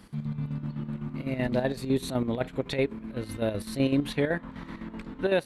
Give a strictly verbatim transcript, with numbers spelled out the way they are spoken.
And I just used some electrical tape as the seams here. This